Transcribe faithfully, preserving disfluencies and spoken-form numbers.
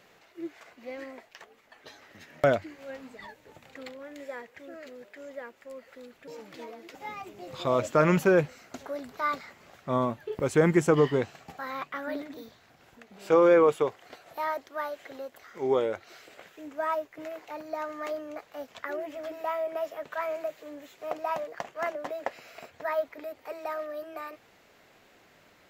हाँ स्तानुम से हाँ बस स्वयं की सबक है सो है वो सो वो है